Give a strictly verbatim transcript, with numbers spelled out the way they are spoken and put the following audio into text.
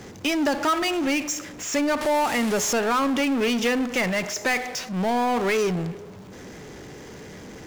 In the coming weeks, Singapore and the surrounding region can expect more rain.